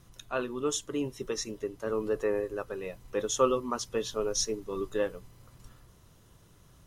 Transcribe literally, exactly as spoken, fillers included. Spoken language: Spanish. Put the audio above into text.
Algunos príncipes intentaron detener la pelea, pero solo más personas se involucraron.